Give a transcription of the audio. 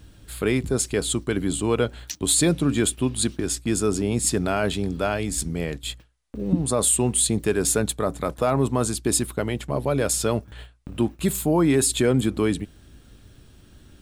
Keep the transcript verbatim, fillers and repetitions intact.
Freitas, que é supervisora do Centro de Estudos e Pesquisas em Ensinagem da SMED. Uns assuntos interessantes para tratarmos, mas especificamente uma avaliação do que foi este ano de dois mil e vinte.